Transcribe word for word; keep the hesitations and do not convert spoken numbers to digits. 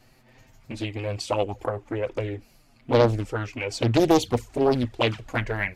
so you can install appropriately whatever the version is. So do this before you plug the printer in.